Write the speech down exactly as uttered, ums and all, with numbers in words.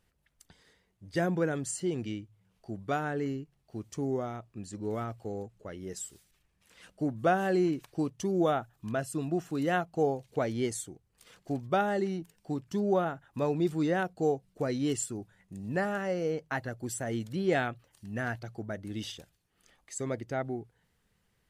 Jambo la msingi, kubali kutua mzigo wako kwa Yesu. Kubali kutua masumbufu yako kwa Yesu. Kubali kutua maumivu yako kwa Yesu, naye atakusaidia na atakubadilisha. Ukisoma kitabu